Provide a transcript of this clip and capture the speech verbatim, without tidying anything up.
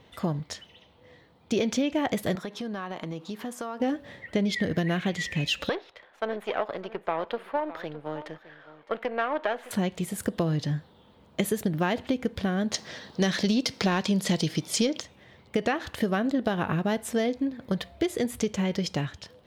kommt. Die Integra ist ein regionaler Energieversorger, der nicht nur über Nachhaltigkeit spricht, sondern sie auch in die gebaute Form bringen wollte. Und genau das zeigt dieses Gebäude. Es ist mit Weitblick geplant, nach LEED Platin zertifiziert, gedacht für wandelbare Arbeitswelten und bis ins Detail durchdacht.